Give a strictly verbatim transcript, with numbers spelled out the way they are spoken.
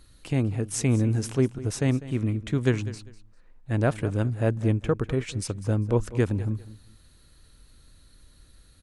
king had seen in his sleep the same evening two visions, and after them had the interpretations of them both given him.